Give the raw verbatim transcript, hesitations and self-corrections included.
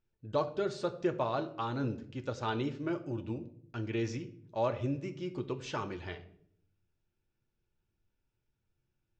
Doctor ستیہ پال آنند کی تصانیف میں اردو، انگریزی اور ہندی کی کتب شامل ہیں۔